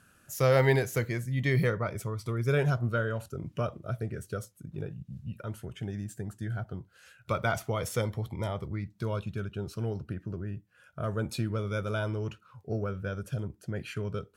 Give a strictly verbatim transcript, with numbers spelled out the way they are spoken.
So, I mean, it's okay. It's, you do hear about these horror stories. They don't happen very often, but I think it's just, you know, you, unfortunately, these things do happen. But that's why it's so important now that we do our due diligence on all the people that we uh, rent to, whether they're the landlord or whether they're the tenant, to make sure that